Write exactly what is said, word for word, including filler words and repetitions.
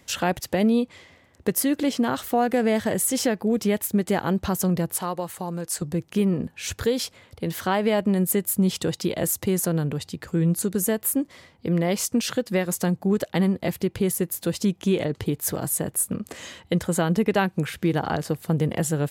Schreibt Benny, bezüglich Nachfolge wäre es sicher gut, jetzt mit der Anpassung der Zauberformel zu beginnen. Sprich, den frei werdenden Sitz nicht durch die S P, sondern durch die Grünen zu besetzen. Im nächsten Schritt wäre es dann gut, einen F D P-Sitz durch die G L P zu ersetzen. Interessante Gedankenspiele also von den S R F